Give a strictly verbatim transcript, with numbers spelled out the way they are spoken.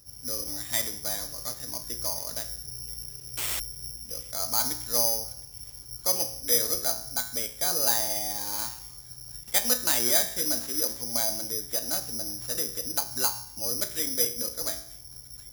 đường hai đường vào và có thêm optical ở đây, được uh, ba micro. Có một điều rất là đặc biệt á, là các mic này á, khi mình sử dụng phần mềm mình điều chỉnh á, thì mình sẽ điều chỉnh độc lập mỗi mic riêng biệt được các bạn.